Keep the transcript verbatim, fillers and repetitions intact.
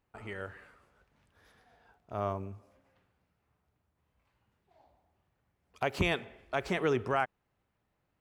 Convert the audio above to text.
here. Um, I can't I can't really brag